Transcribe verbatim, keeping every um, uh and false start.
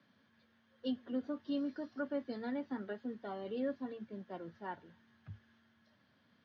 Incluso químicos profesionales han resultado heridos al intentar usarlo.